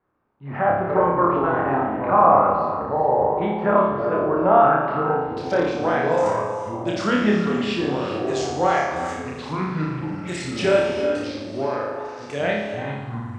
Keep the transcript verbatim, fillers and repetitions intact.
You have to throw verse nine out because he tells us that we're not to face wrath. The tribulation is wrath. It's judgment. Okay?